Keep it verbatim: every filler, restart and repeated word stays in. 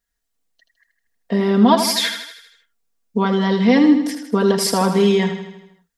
آه، مصر ولا الهند ولا السعودية؟